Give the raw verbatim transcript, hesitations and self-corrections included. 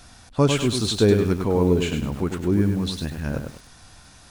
Such was the state of the coalition of which William was the head.